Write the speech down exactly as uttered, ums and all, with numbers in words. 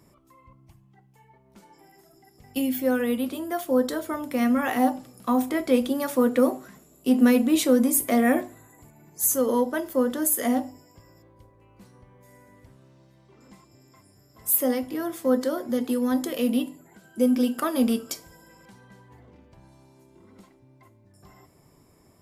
If you're editing the photo from camera app, after taking a photo, it might be show this error. So open Photos app. Select your photo that you want to edit, then click on Edit.